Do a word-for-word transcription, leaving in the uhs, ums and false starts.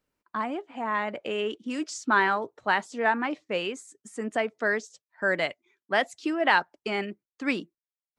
I have had a huge smile plastered on my face since I first heard it. Let's cue it up in three,